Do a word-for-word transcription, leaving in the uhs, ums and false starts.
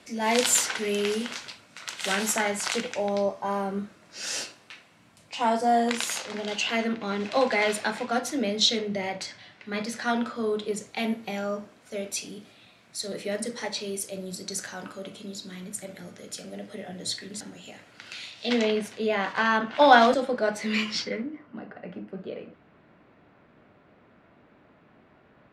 light gray one size fit all um trousers. I'm gonna try them on. Oh guys, I forgot to mention that my discount code is M L thirty, so if you want to purchase and use the discount code, you can use mine. It's M L thirty. I'm gonna put it on the screen somewhere here. Anyways, yeah, um oh, I also forgot to mention, oh my god, I keep forgetting,